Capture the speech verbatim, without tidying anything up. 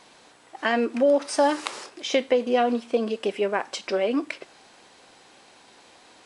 Um, water should be the only thing you give your rat to drink.